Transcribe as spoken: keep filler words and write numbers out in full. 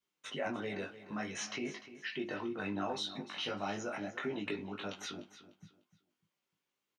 Die Anrede Majestät steht darüber hinaus üblicherweise einer Königinmutter zu.